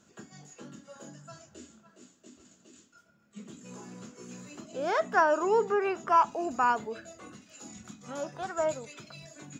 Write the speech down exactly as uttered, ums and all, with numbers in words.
Это рубрика у бабушки. Моя первая рубрика.